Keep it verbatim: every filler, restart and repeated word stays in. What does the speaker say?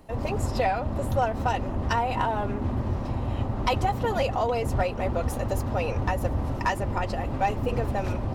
Thanks, Joe. This is a lot of fun. I um, I definitely always write my books at this point as a as a project, but I think of them